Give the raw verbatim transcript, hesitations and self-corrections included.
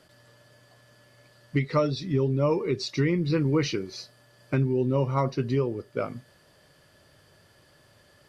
Because you'll know its dreams and wishes, and will know how to deal with them.